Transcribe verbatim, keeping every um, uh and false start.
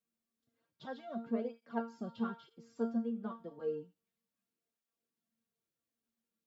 Charging a credit card surcharge is certainly not the way.